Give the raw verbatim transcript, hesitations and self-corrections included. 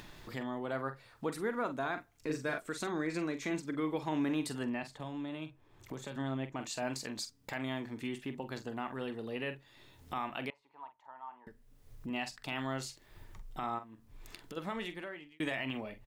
camera or whatever. What's weird about that is that for some reason they changed the Google Home Mini to the Nest Home Mini, which doesn't really make much sense, and it's kind of going to confuse people because they're not really related. Um, I guess you can like turn on your Nest cameras, um, but the problem is you could already do that anyway.